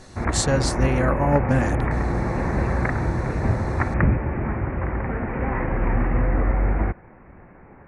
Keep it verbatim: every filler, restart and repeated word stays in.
says they are all bad.